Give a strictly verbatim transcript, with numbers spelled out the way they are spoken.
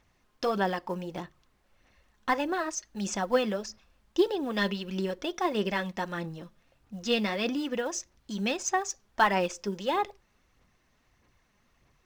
toda la comida. Además, mis abuelos tienen una biblioteca de gran tamaño, llena de libros y mesas para estudiar